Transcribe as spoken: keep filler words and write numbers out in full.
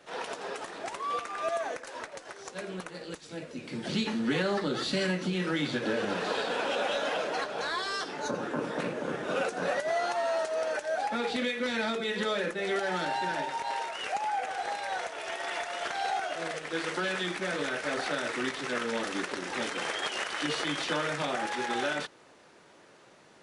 Suddenly that looks like the complete realm of sanity and reason to us. Folks, you've been great. I hope you enjoyed it. Thank you very much. Good night. There's a brand new Cadillac outside for each and every one of you, please. Thank you. Just see Charlie Hodge in the last